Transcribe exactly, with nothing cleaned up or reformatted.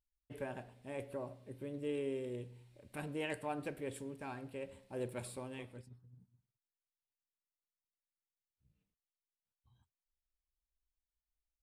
per, ecco, e quindi per dire quanto è piaciuta anche alle persone questa.